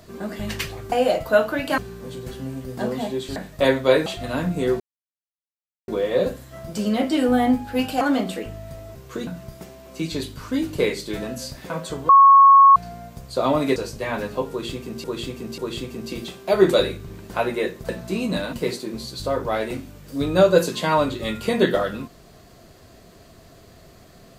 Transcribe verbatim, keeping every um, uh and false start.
Okay. Hey, at Quail Creek. Introduce me. Okay. Hey everybody, and I'm here with Dina Doolin, Pre-K Elementary. Pre teaches pre-K students how to write. So I want to get us down, and hopefully she can hopefully she can hopefully she can teach everybody how to get Dina K students to start writing. We know that's a challenge in kindergarten.